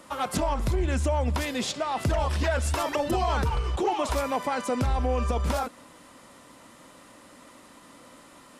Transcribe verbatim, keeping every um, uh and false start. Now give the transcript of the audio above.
Marathon, viele sagen wenig Schlaf, doch jetzt Number One. Komisch, wenn auf falscher Name unser Plan.